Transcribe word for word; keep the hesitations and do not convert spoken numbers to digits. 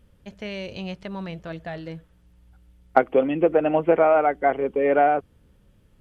este, en este momento, alcalde? Actualmente tenemos cerrada la carretera